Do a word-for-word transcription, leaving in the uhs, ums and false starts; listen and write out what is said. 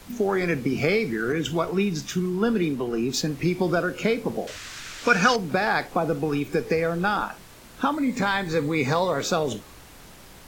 Oriented behavior is what leads to limiting beliefs in people that are capable, but held back by the belief that they are not. How many times have we held ourselves